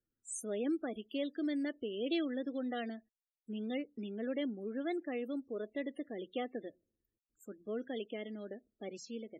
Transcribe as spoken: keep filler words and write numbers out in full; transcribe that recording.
സ്വയം പരിക്കേൽക്കുമെന്ന പേടിയുള്ളതുകൊണ്ടാണ് നിങ്ങൾ നിങ്ങളുടെ മുഴുവൻ കഴിവും പുറത്തെടുത്ത് കളിക്കാത്തത്. ഫുട്ബോൾ കളിക്കാരനോട് പരിശീലകൻ.